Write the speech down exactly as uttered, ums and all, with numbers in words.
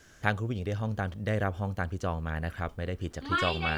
ทางคุณผู้หญิงได้ห้องตามได้รับห้องตามที่จองมานะครับไม่ได้ผิดจากที่จองมา